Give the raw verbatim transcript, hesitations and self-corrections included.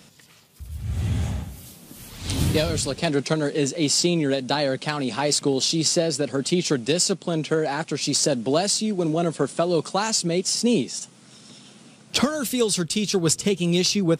Yeah, Ursula, Kendra Turner is a senior at Dyer County High School. She says that her teacher disciplined her after she said "bless you" when one of her fellow classmates sneezed. Turner feels her teacher was taking issue with